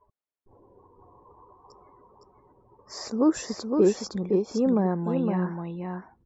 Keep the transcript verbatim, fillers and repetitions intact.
слушать песню любимая моя моя